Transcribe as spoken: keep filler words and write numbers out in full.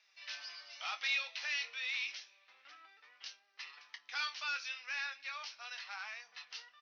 I'll be your king bee. Come buzzing round your honey hive.